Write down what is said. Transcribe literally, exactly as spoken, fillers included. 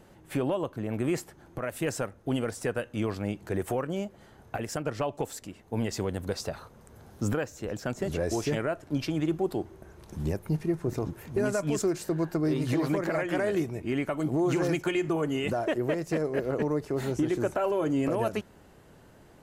филолог и лингвист, профессор Университета Южной Калифорнии Александр Жалковский у меня сегодня в гостях. Здравствуйте, Александр Александрович. Очень рад. Ничего не перепутал? Нет, не перепутал. Иногда не, путают, что будто бы не Южной Каролины, а Каролины. Или какой-нибудь Южной Каледонии. Да, и вы эти уроки уже... Или Каталонии. Ну вот